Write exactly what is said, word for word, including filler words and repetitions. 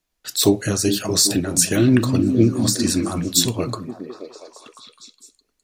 Zog er sich aus finanziellen Gründen aus diesem Amt zurück.